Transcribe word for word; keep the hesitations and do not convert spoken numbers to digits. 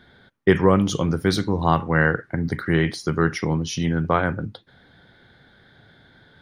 It runs on the physical hardware and creates the virtual machine environment.